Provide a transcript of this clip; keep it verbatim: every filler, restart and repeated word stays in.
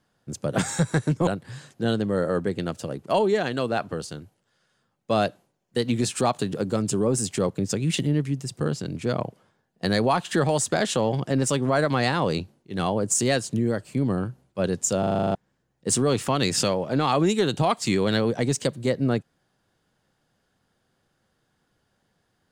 but no. none, none of them are, are big enough to like, oh yeah, I know that person. But that you just dropped a, a Guns N' Roses joke, and it's like, you should interview this person, Joe. And I watched your whole special, and it's like right up my alley. You know, it's yeah, it's New York humor, but it's uh, it's really funny. So I know I was eager to talk to you, and I, I just kept getting like.